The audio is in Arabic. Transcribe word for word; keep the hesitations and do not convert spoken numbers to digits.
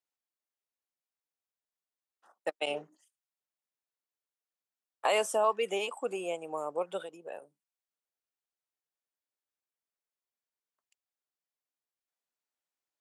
تمام. ايوه بس هو بيضايقكوا ليه يعني؟ ما برضه غريبة قوي.